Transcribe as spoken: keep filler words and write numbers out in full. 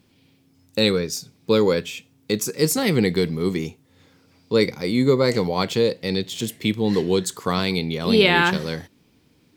Anyways, Blair Witch. It's it's not even a good movie. Like, you go back and watch it, and it's just people in the woods crying and yelling yeah. at each other.